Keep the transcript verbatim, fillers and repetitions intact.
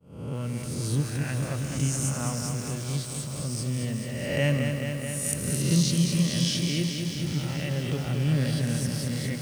und versucht einfach dieses Nahrungsmittel nicht zu konsumieren. Denn in diesem entsteht eine Dopaminmechanismus.